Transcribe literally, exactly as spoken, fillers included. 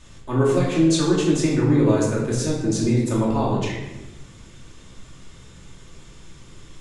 On reflection, Sir Richmond seemed to realize that this sentence needed some apology.